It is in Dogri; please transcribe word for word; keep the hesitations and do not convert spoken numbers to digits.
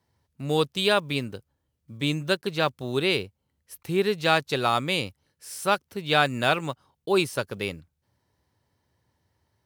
मोतियाबिंद, बिंद-क जां पूरे, स्थिर जां चलामे, सख्त जां नरम होई सकदे न।